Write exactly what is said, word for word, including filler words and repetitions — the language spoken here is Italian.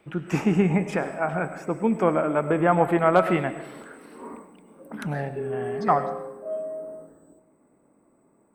tutti, cioè, a questo punto la, la beviamo fino alla fine. Eh, no.